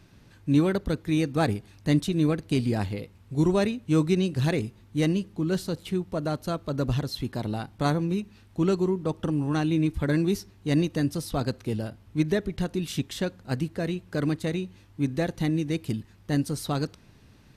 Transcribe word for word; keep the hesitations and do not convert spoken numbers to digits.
निवड प्रक्रियेद्वारे त्यांची निवड केली आहे। गुरुवारी योगिनी घारे यांनी कुलसचिव पदाचा पदभार स्वीकारला। प्रारंभी कुलगुरू डॉक्टर मृणालिनी फडणवीस यांनी त्यांचं स्वागत केलं। विद्यापीठातील शिक्षक, अधिकारी, कर्मचारी, विद्यार्थ्यांनी देखील त्यांचं स्वागत